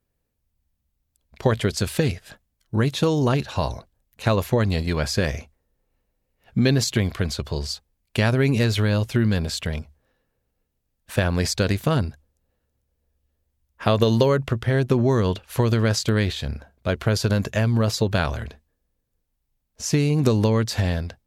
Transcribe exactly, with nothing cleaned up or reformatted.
Portraits of Faith, Rachel Lighthall, California, U S A. Ministering Principles, Gathering Israel Through Ministering. Family Study Fun. How the Lord Prepared the World for the Restoration, by President M. Russell Ballard. Seeing the Lord's Hand,